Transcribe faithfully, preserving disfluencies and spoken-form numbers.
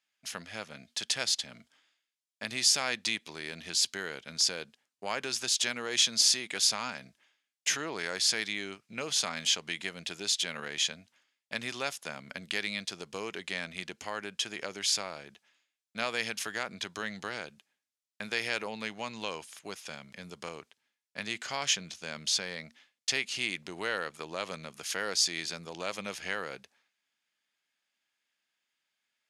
from heaven to test him. And he sighed deeply in his spirit, and said, Why does this generation seek a sign? Truly I say to you, no sign shall be given to this generation. And he left them, and getting into the boat again, he departed to the other side. Now they had forgotten to bring bread, and they had only one loaf with them in the boat. And he cautioned them, saying, Take heed, beware of the leaven of the Pharisees and the leaven of Herod.